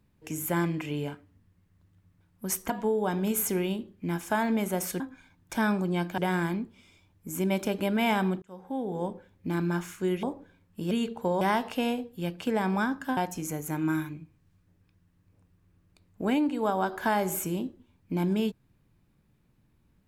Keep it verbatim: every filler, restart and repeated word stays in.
Alexandria. Ustaarabu wa Misri na falme za Sudan tangu nyakati zimetegemea mto huo na mafuriko yake ya kila mwaka kati za zamani. Wengi wa wakazi na miji